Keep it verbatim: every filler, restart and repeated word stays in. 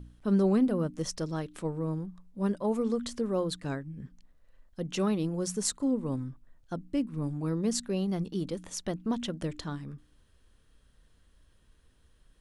From the window of this delightful room, one overlooked the rose garden. Adjoining was the schoolroom, a big room where Miss Green and Edith spent much of their time.